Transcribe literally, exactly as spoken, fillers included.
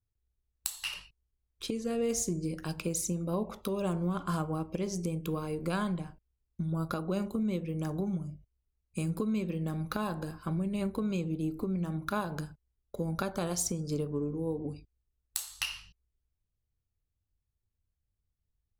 Kizza Besigye akeesimbaho kutoranwa aha bwa purezidenti wa Uganda omu mwaka gw'enkumi ibiri na gumwe, enkumi ibiri na mukaaga hamwe n'enkumi ibiri ikumi na mukaaga kwonka atarasingire bururi obwe.